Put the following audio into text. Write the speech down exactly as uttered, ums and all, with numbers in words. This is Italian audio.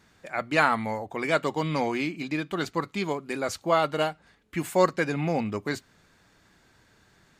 Abbiamo collegato con noi il direttore sportivo della squadra più forte del mondo. Questo